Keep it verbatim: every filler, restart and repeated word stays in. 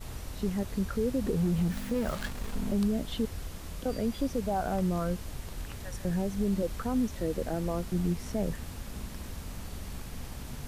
She had concluded that he had failed, and yet she felt anxious about Armand because her husband had promised her that Armand would be safe.